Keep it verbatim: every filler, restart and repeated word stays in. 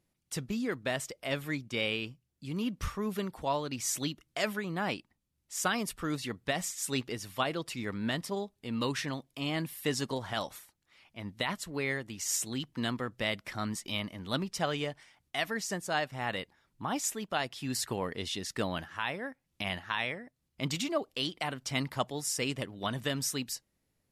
To be your best every day, you need proven quality sleep every night. Science proves your best sleep is vital to your mental, emotional, and physical health. And that's where the Sleep Number bed comes in. And let me tell you, ever since I've had it, my sleep I Q score is just going higher and higher. And did you know eight out of ten couples say that one of them sleeps